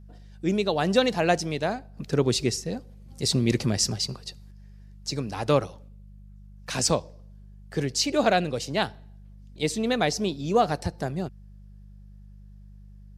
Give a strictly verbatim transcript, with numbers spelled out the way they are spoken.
의미가 완전히 달라집니다. 한번 들어보시겠어요? 예수님이 이렇게 말씀하신 거죠. 지금 나더러 가서 그를 치료하라는 것이냐? 예수님의 말씀이 이와 같았다면